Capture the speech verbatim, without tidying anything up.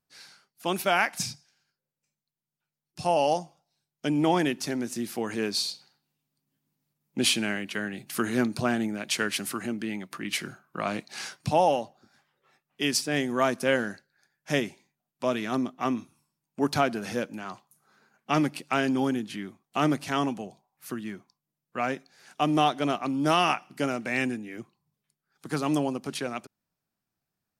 Fun fact, Paul anointed Timothy for his missionary journey, for him planning that church and for him being a preacher, right? Paul is saying right there, hey, buddy, I'm, I'm, we're tied to the hip now. I'm, a, I anointed you. I'm accountable for you, right? I'm not gonna, I'm not gonna abandon you because I'm the one that put you in that position.